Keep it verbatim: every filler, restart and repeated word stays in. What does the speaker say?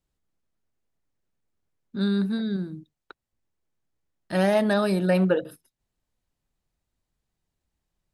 Uhum. É, não, e lembra.